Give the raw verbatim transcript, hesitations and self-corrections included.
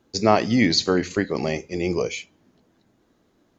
It is not used very frequently in English.